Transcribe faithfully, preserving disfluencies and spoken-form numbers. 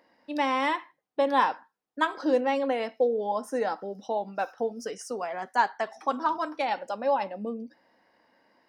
นี่แม้เป็นแบบนั่งพื้นแม่งเลยปูเสื่อปูพรมแบบพรมสวยๆแล้วจัดแต่คนเฒ่าคนแก่มันจะไม่ไหวนะมึง